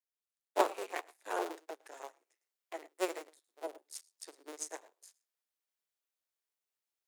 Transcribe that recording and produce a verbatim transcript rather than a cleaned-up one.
thought he had found a guide and didn't want to miss out.